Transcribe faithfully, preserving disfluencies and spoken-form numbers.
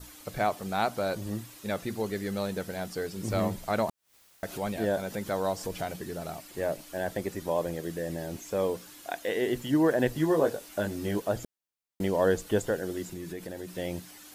apart from that, but mm-hmm. you know, people will give you a million different answers, and mm-hmm. so I don't have one yet, yeah. and I think that we're all still trying to figure that out. Yeah, and I think it's evolving every day, man. So if you were, and if you were like a new, a new artist just starting to release music and everything,